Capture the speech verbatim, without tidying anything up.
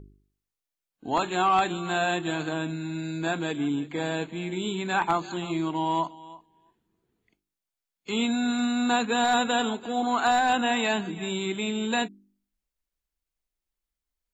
وجعلنا جهنم للكافرين حصيرا إن هذا القرآن يهدي للتي